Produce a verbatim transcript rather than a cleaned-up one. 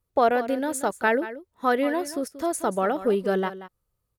ପରଦିନ ସକାଳୁ ହରିଣ ସୁସ୍ଥ ସବଳ ହୋଇଗଲା ।